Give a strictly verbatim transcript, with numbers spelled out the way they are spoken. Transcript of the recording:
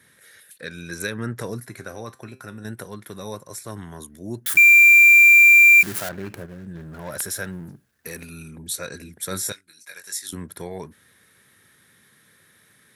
اللي زي ما انت قلت كده، هو كل الكلام اللي انت قلته دوت اصلا مظبوط. ضيف عليه كمان ان هو اساسا المس- المسلسل التلاتة سيزون بتوعه